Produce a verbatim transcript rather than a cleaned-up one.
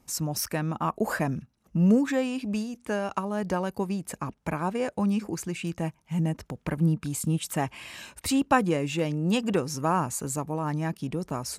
s mozkem a uchem. Může jich být ale daleko víc a právě o nich uslyšíte hned po první písničce. V případě, že někdo z vás zavolá nějaký dotaz